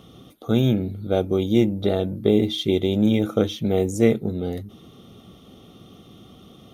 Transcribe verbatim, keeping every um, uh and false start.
پایین و با یه جعبه شیرینی خوشمزه اومد